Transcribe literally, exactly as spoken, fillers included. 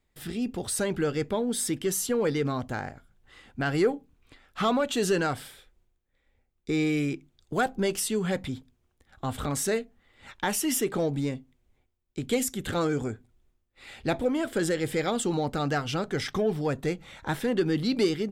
Free pour simple réponse, c'est question élémentaire. Mario, how much is enough? Et what makes you happy? En français, assez c'est combien? Et qu'est-ce qui te rend heureux? La première faisait référence au montant d'argent que je convoitais afin de me libérer